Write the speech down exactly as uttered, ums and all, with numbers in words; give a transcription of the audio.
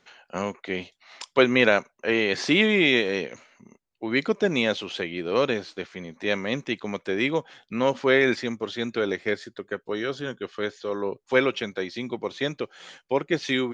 Ah, okey. Pues mira, eh, sí, eh, Ubico tenía sus seguidores, definitivamente, y como te digo, no fue el cien por ciento del ejército que apoyó, sino que fue solo fue el ochenta y cinco por ciento, porque sí